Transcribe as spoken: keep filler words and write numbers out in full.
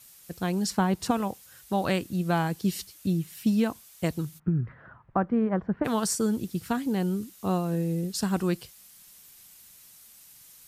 drengenes far i tolv år, hvoraf I var gift i fire af dem. Mm. Og det er altså fem år siden, I gik fra hinanden, og øh, så har du ikke